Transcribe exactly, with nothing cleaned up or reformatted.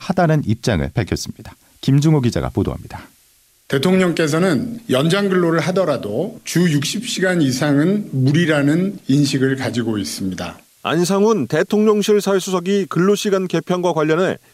하다는 입장을 밝혔습니다. 김중호 기자가 보도합니다. 대통령께서는 연장 근로를 하더라도 주 육십 시간 이상은 무리라는 인식을 가지고 있습니다. 안상훈 대통령실 사회수석이 근로시간 개편과 관련해